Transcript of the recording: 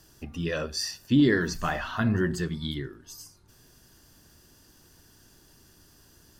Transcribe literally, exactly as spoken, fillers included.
idea of spheres by hundreds of years.